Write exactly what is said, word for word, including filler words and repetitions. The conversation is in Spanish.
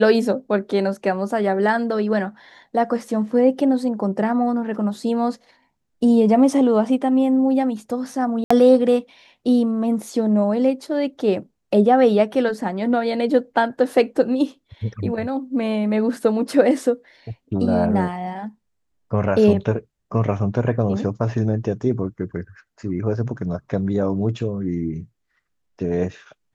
lo hizo porque nos quedamos allá hablando y bueno, la cuestión fue de que nos encontramos, nos reconocimos y ella me saludó así también muy amistosa, muy alegre y mencionó el hecho de que ella veía que los años no habían hecho tanto efecto en mí y bueno, me, me gustó mucho eso y Claro, nada, con razón eh, te, con razón te dime. reconoció fácilmente a ti, porque pues si dijo eso porque no has cambiado mucho y te ves